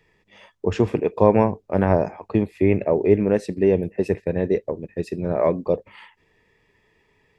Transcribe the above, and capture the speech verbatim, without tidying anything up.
واشوف الاقامه انا هقيم فين، او ايه المناسب ليا من حيث الفنادق او من حيث ان انا اجر.